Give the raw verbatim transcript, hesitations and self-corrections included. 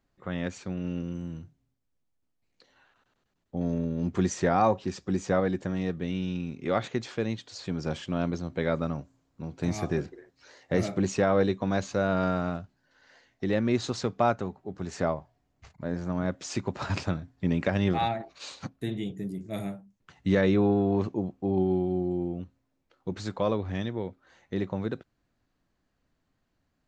conhece um, um, um policial, que esse policial ele também é bem. Eu acho que é diferente dos filmes, acho que não é a mesma pegada, não. Não tenho Ah, pode certeza. crer. É, esse Ah, policial ele começa. Ele é meio sociopata, o, o policial, mas não é psicopata, né? E nem carnívoro. ah, entendi, entendi. Aham. E aí o, o, o, o psicólogo Hannibal, ele convida